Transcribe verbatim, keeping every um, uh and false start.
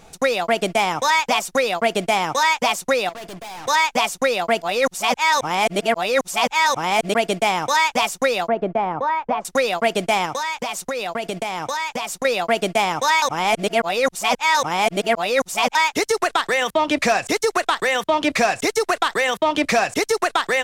Real, break it down. What? That's real, break it down. What? That's real, break it down. What? That's real, break it down. What? Nigga, break it down. What? That's real, break it down. What? That's real, break it down. What? That's real, break it down. What? That's real, break it down. What? Nigga, nigga, hit you with my real funky cuts. Hit you with my real funky cuts. Hit you with my real funky cuts. Hit you with my real